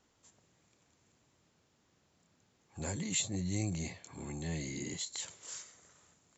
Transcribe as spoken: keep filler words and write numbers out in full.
наличные деньги у меня есть